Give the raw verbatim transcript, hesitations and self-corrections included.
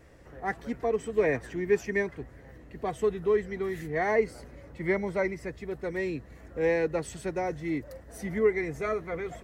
aqui para o Sudoeste. Um investimento que passou de dois milhões de reais. Tivemos a iniciativa também é, da sociedade civil organizada através do